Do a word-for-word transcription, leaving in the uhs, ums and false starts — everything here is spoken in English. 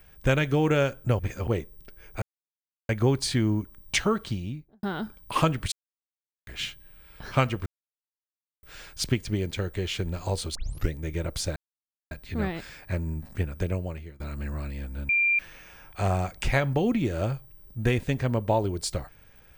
Then I go to, no, wait. I go to Turkey, uh-huh. one hundred percent Turkish. one hundred percent speak to me in Turkish and also they get upset, you know, right. and, you know, they don't want to hear that I'm Iranian. And uh, Cambodia, they think I'm a Bollywood star.